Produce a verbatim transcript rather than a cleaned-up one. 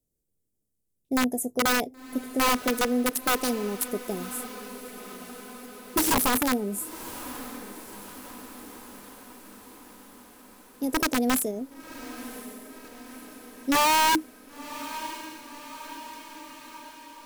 なんかそこで適当にこう自分で使いたいものを作ってます。そうそうなんです。やったことあります？えー